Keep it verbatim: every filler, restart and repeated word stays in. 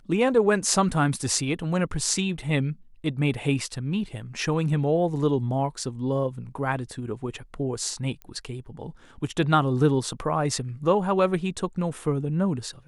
Leander went sometimes to see it, and when it perceived him, it made haste to meet him, showing him all the little marks of love and gratitude of which a poor snake was capable, which did not a little surprise him, though, however, he took no further notice of